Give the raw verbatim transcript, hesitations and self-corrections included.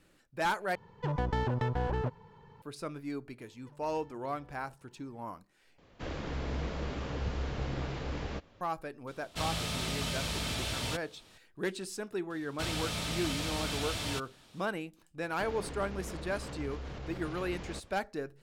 That right for some of you because you followed the wrong path for too long. Profit, and with that profit you reinvest it to become rich. Rich is simply where your money works for you. You no longer work for your money. Then I will strongly suggest to you that you're really introspective